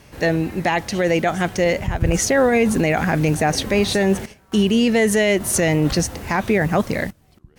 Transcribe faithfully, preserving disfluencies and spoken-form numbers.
them back to where they don't have to have any steroids and they don't have any exacerbations, E D visits, and just happier and healthier.